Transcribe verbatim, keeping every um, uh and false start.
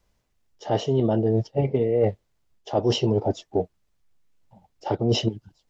자신이 만드는 세계에 자부심을 가지고, 자긍심을 가지고,